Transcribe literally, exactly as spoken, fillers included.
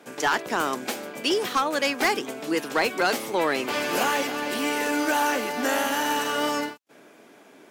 dot com. Be holiday ready with Rite Rug Flooring. Right here, right now.